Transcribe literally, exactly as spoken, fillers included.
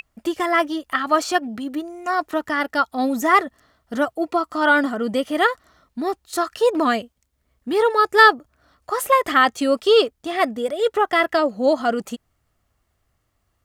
तीका लागि आवश्यक विभिन्न प्रकारका औजार र उपकरणहरू देखेर म चकित भएँ। मेरो मतलब, कसलाई थाहा थियो कि त्यहाँ धेरै प्रकारका होहरू थिए?